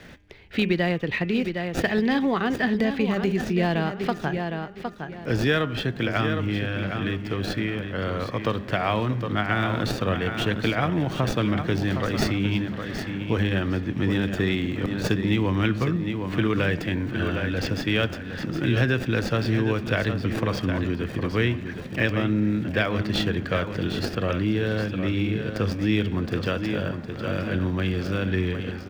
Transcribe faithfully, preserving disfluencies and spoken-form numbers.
في بداية الحديث سألناه عن أهداف هذه الزيارة فقط. الزيارة بشكل عام هي لتوسيع أطر التعاون مع أستراليا بشكل عام، وخاصة المركزين الرئيسيين وهي مدينتي سيدني وملبورن في الولايتين الأساسيات. الهدف الأساسي هو التعريف بالفرص الموجودة في دبي، أيضا دعوة الشركات الأسترالية لتصدير منتجاتها المميزة